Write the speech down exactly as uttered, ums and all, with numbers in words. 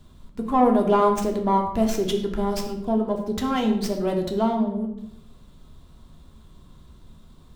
The coroner glanced at a marked passage in the personal column of the Times and read it aloud.